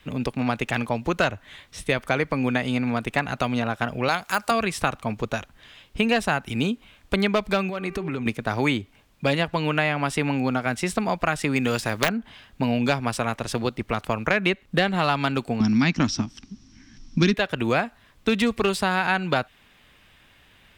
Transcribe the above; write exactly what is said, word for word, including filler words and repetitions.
untuk mematikan komputer setiap kali pengguna ingin mematikan atau menyalakan ulang atau restart komputer. Hingga saat ini, penyebab gangguan itu belum diketahui. Banyak pengguna yang masih menggunakan sistem operasi Windows tujuh mengunggah masalah tersebut di platform Reddit dan halaman dukungan Microsoft. Berita kedua, tujuh perusahaan bat